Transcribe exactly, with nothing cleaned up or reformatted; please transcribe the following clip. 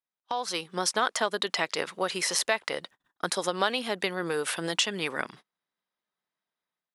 Halsey must not tell the detective what he suspected until the money had been removed from the chimney room.